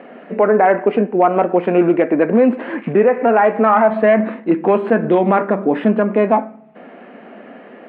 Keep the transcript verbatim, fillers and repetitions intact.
important direct question to one mark question will be getting. That means direct right now I have said इस question दो mark का question चमकेगा,